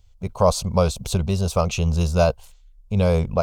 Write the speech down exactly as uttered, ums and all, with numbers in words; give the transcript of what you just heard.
across most sort of business functions is that, you know, like